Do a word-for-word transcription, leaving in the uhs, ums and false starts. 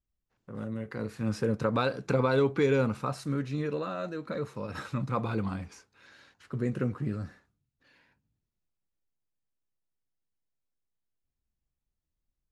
Trabalho no mercado financeiro, eu trabalho, trabalho operando, faço meu dinheiro lá, daí eu caio fora, não trabalho mais. Fico bem tranquilo.